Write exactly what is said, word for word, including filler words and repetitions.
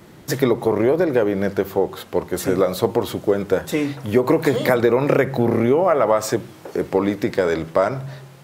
Que lo corrió del gabinete Fox porque sí. se lanzó por su cuenta. Sí. Yo creo que sí. Calderón recurrió a la base eh, política del P A N